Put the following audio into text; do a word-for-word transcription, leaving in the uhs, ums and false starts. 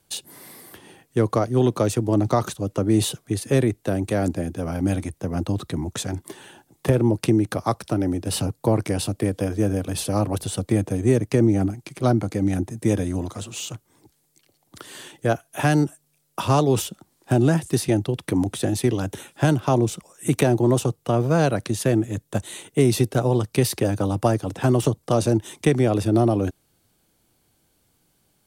joka julkaisi vuonna kaksituhattaviisi erittäin käänteentevän ja merkittävän tutkimuksen Thermochemical Acta-nimisessä korkeassa tiete- tieteellisessä arvostussa tiete- tiede- kemian, lämpökemian tiedejulkaisussa. Ja hän halusi, hän lähti siihen tutkimukseen sillä, että hän halusi ikään kuin osoittaa vääräkin sen, että ei sitä olla keskiaikalla paikalla. Hän osoittaa sen kemiallisen analyysin